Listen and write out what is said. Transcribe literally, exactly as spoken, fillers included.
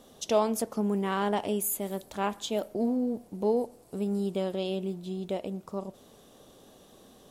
Stonza communala ei seretratga u buca vegnida reeligida encorp.